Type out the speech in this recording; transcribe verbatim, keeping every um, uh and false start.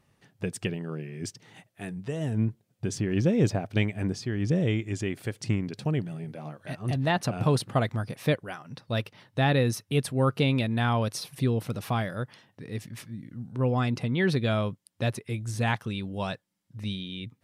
that's getting raised. And then the Series A is happening, and the Series A is a fifteen to twenty million dollars round. And, and that's a uh, post-product market fit round. Like, that is, it's working, and now it's fuel for the fire. If, if you rewind ten years ago, that's exactly what the